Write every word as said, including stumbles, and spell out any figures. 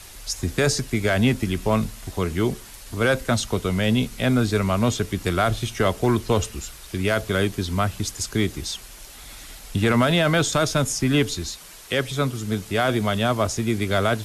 Στη θέση τηγανίτη λοιπόν του χωριού βρέθηκαν σκοτωμένοι ένας Γερμανός επιτελάρχης και ο ακόλουθός τους, στη διάρκεια δηλαδή της μάχης της Κρήτης. Οι Γερμανοί αμέσως άρχισαν τις συλλήψεις. Έπιασαν τους Μιλτιάδη, Μανιά, Βασίλη, Διγαλάκη